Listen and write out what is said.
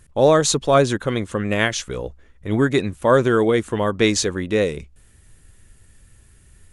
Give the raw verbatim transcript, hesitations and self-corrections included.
All our supplies are coming from Nashville, and we're getting farther away from our base every day.